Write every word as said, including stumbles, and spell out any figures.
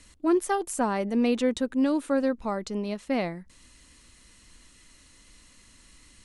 Once outside, the Major took no further part in the affair.